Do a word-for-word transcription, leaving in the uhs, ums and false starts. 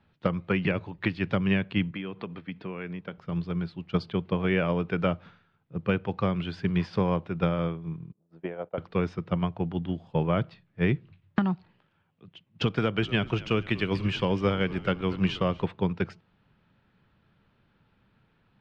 tam príde, ako keď je tam nejaký biotop vytvorený, tak samozrejme súčasťou toho je, ale teda predpokladám, že si myslela teda zvieratá, ktoré sa tam ako budú chovať, hej? Áno. Čo teda bežne ako človek, keď rozmýšľal o záhrade, tak rozmýšľal ako v kontexte